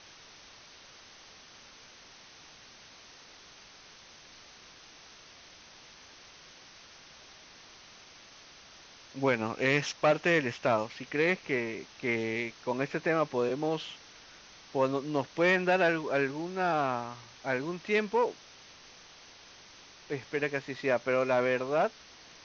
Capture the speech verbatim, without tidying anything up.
Bueno, es parte del Estado. Si crees que, que con este tema podemos, po- no- nos pueden dar al- alguna, algún tiempo, espera que así sea, pero la verdad